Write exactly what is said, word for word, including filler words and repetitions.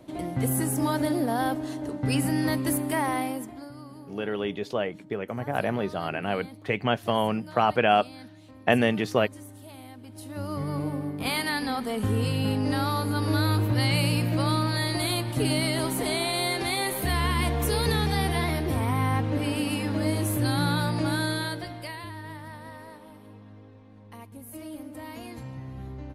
And this is more than love, the reason that the sky is blue. Literally just like be like, oh my God, Emily's on. And I would take my phone, prop it up, and then just like. And I know that he knows I'm unfaithful and it kills him inside to know that I am happy with some other guy. I can see him dying.